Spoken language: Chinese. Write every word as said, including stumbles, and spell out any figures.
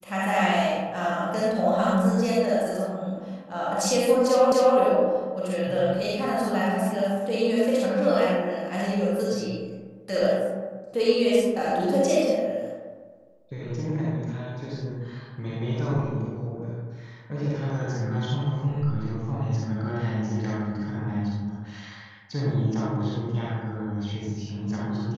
他在呃跟同行之间的这种呃切磋交交流，我觉得可以看得出来，他是个对音乐非常热爱的人，而且有自己的对音乐呃独特见解的人。对，真的感觉他就是没没到顶不过的，而且他的整个创作风格就放眼整个歌坛也是比较独特的那一种的，就你找不出第二个薛之谦，你找不出